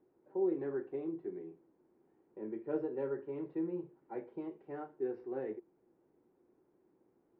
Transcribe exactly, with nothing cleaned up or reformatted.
pulley never came to me. And because it never came to me, I can't count this leg.